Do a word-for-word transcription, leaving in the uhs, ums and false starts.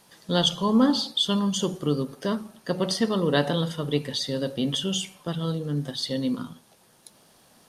Les gomes són un subproducte que pot ser valorat en la fabricació de pinsos per a l'alimentació animal.